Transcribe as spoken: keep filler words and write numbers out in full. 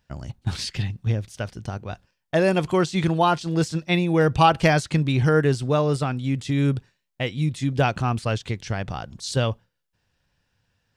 Apparently. No, just kidding. We have stuff to talk about. And then, of course, you can watch and listen anywhere podcasts can be heard, as well as on YouTube at youtube dot com slash kick tripod. So